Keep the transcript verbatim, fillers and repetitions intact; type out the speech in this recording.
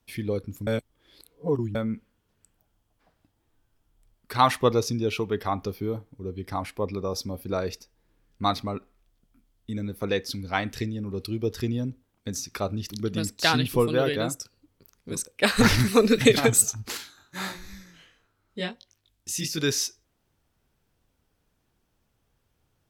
vielen Leuten von äh, oh, ähm, Kampfsportler sind ja schon bekannt dafür, oder wir Kampfsportler, dass wir vielleicht manchmal in eine Verletzung reintrainieren oder drüber trainieren, wenn es gerade nicht unbedingt sinnvoll wäre. Du weißt gar nicht, wovon du redest. Ja. Siehst du das